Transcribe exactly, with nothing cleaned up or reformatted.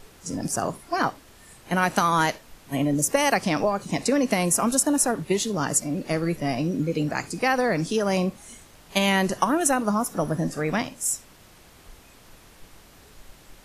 himself out. And I thought, laying in this bed, I can't walk, I can't do anything, so I'm just going to start visualizing everything, knitting back together and healing. And I was out of the hospital within three weeks.